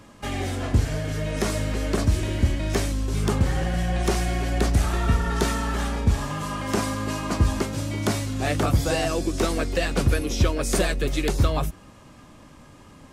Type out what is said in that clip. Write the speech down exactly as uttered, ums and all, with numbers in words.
É café, algodão é terra, pé no chão é certo, é direção a